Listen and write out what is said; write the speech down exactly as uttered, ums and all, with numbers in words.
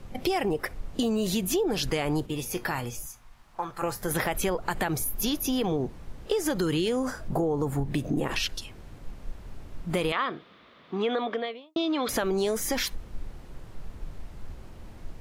соперник, и не единожды они пересекались. Он просто захотел отомстить ему и задурил голову бедняжки. Дариан ни на мгновение не усомнился, что